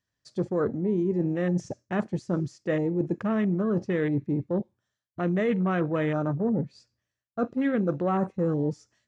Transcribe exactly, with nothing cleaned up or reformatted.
to Fort Meade, and then, after some stay with the kind military people, I made my way on a horse. Up here in the Black Hills,